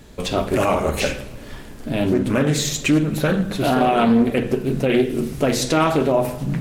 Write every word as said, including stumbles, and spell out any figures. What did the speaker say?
Tapu oh, College. Okay. And with many students then? To um, it, they they started off